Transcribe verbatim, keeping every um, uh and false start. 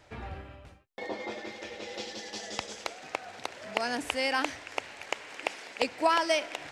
Buonasera. E quale